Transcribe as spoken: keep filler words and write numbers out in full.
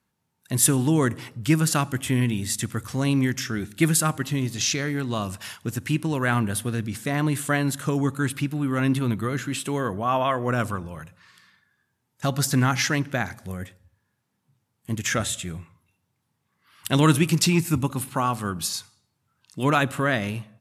And so, Lord, give us opportunities to proclaim your truth. Give us opportunities to share your love with the people around us, whether it be family, friends, coworkers, people we run into in the grocery store or Wawa or whatever, Lord. Help us to not shrink back, Lord, and to trust you. And Lord, as we continue through the book of Proverbs, Lord, I pray